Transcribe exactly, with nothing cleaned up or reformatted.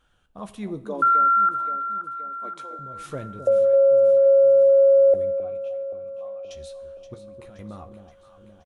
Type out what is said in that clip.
After you were gone, I told my friend of the engaged with we came up.